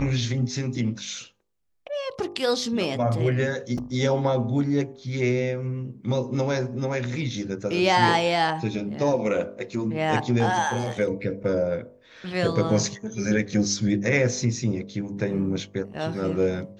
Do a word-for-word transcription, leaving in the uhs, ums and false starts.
uns vinte centímetros. É porque eles É uma metem. agulha e, e é uma agulha que é hum, uma- não é, não é rígida, estás a Yeah, perceber? Ou yeah, seja, yeah, dobra, aquilo, yeah. aquilo é Ah, dobrável, que é para vê que é para lá. conseguir fazer aquilo subir. É, sim, sim, aquilo tem um aspecto É horrível. nada.